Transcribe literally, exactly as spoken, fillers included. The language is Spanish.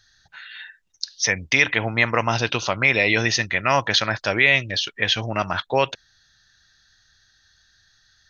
sentir que es un miembro más de tu familia. Ellos dicen que no, que eso no está bien, eso, eso es una mascota.